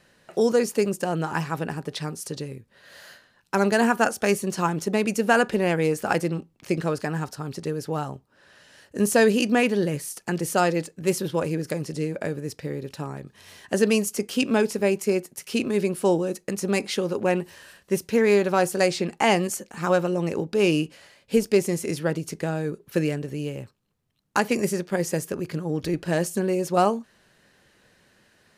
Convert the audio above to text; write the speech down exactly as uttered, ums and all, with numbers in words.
All those things done that I haven't had the chance to do. And I'm going to have that space and time to maybe develop in areas that I didn't think I was going to have time to do as well. And so he'd made a list and decided this was what he was going to do over this period of time as a means to keep motivated, to keep moving forward, and to make sure that when this period of isolation ends, however long it will be, his business is ready to go for the end of the year. I think this is a process that we can all do personally as well.